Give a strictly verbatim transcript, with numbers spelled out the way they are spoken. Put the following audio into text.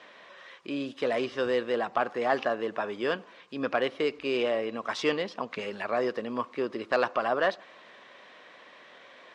y que la hizo desde la parte alta del pabellón, y me parece que en ocasiones, aunque en la radio tenemos que utilizar las palabras,